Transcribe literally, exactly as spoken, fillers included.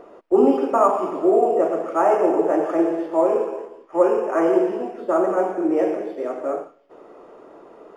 Unmittelbar auf die Drohung der Vertreibung unter ein fremdes Volk folgt ein in diesem Zusammenhang bemerkenswerter